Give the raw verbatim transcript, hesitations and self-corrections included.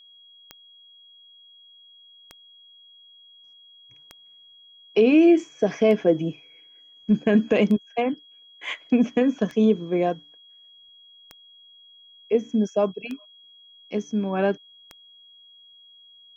ايه السخافة دي؟ ده انت انسان، انسان سخيف بجد. اسم صبري؟ اسم ولد؟